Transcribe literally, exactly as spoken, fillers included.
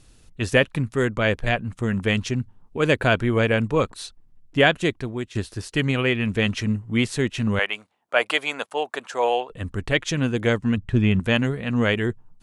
Is that conferred by a patent for invention or the copyright on books, the object of which is to stimulate invention, research, and writing by giving the full control and protection of the government to the inventor and writer